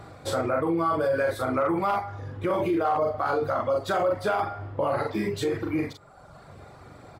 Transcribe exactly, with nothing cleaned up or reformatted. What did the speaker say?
election लड़ूंगा, मैं election लड़ूंगा क्योंकि रावत पाल का बच्चा बच्चा और हकीम क्षेत्र की